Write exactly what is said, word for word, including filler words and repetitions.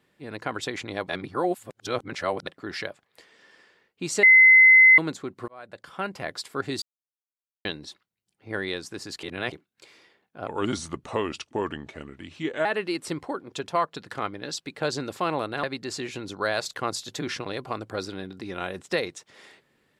in a conversation he had with with Khrushchev. He said moments would provide the context for his decisions. Here he is. This is Kennedy. Uh, or this is the Post quoting Kennedy. He added, it's important to talk to the communists because in the final analysis, heavy decisions rest constitutionally upon the President of the United States.